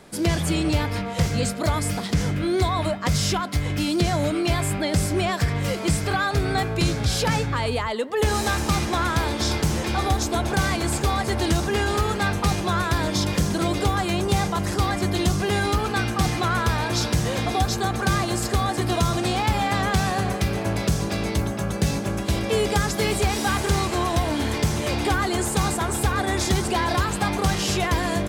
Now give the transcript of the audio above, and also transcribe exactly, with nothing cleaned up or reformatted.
Смерти нет, есть просто новый отсчет и неуместный смех, и странно пить чай, а я люблю наотмашь. Вот что происходит, люблю наотмашь. Другое не подходит, люблю наотмашь. Вот что происходит во мне. И каждый день по кругу колесо сансары, жить гораздо проще.